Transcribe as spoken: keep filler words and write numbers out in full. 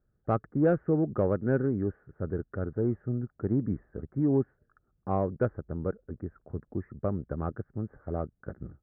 Paktia صوبُک governor, یُس صدر کرزئی سُنٛد قریبی سٲتھی اوس، آو دہ ستمبر أکِس خۄدکُش بم دھماکس منٛز ہلاک کرنہٕ۔